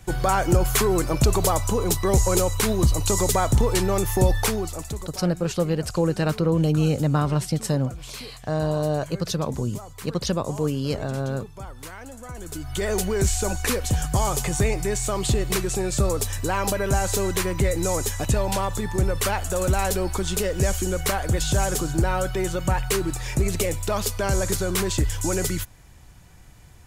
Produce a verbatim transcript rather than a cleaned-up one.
To, co neprošlo vědeckou literaturou, není, nemá vlastně cenu. Je potřeba obojí. Je potřeba obojí.